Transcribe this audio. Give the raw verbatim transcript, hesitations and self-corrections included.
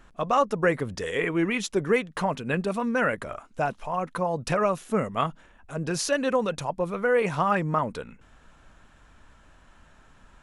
About the break of day, we reached the great continent of America, that part called Terra Firma, and descended on the top of a very high mountain.